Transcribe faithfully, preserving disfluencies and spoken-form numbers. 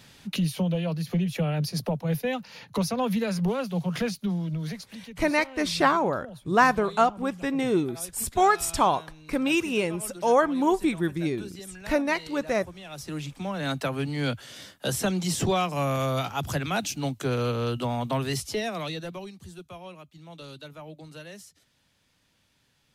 qui sont d'ailleurs disponibles sur r m c sport point f r. Concernant Villas-Boas, donc on te laisse nous, nous expliquer. Connect the shower, lather up with the news, sports talk, comedians or movie reviews. Connect with that. La première, assez logiquement, elle est intervenue euh, samedi soir euh, après le match, donc euh, dans, dans le vestiaire. Alors il y a d'abord une prise de parole rapidement de, d'Alvaro González.